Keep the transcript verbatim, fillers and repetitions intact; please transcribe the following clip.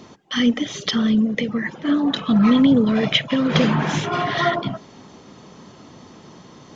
By this time, they were found on many large buildings.